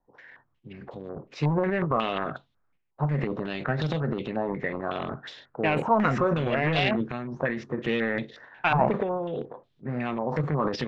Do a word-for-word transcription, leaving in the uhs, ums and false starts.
うんこう、チームメンバー食べていけない、会社食べていけないみたいな、いや、こう、そうなんですよそういうのもリアルにね。感じたりしてて、本当はい。こう、ね、あの、遅くまで仕